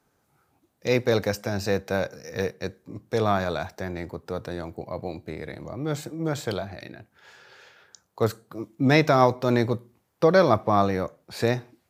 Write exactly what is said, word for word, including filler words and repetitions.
Ei pelkästään se, että et pelaaja lähtee niin kuin tuota jonkun avun piiriin, vaan myös, myös se läheinen. Koska meitä auttoi niin kuin todella paljon se,